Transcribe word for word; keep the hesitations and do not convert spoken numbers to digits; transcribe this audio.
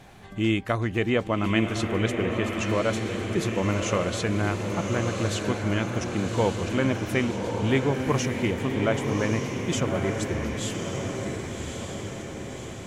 Η κακοκαιρία που αναμένεται σε πολλές περιοχές της χώρας τις επόμενες ώρες. Ένα, απλά ένα κλασικό χειμωνιάτικο σκηνικό, όπως λένε, που θέλει λίγο προσοχή. Αυτό τουλάχιστον λένε οι σοβαροί επιστήμονες.